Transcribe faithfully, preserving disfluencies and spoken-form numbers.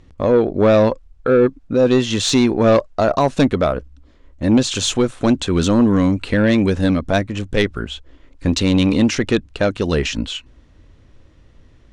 Oh, well, er, that is, you see, well, I- I'll think about it. And Mister Swift went to his own room, carrying with him a package of papers containing intricate calculations.